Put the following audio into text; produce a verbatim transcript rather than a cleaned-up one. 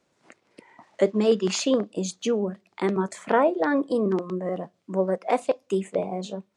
It medisyn is djoer en moat frij lang ynnommen wurde, wol it effektyf wêze.